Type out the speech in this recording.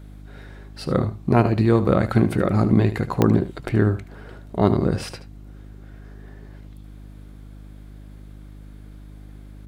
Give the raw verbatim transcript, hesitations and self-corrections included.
So not ideal, but I couldn't figure out how to make a coordinate appear on the list.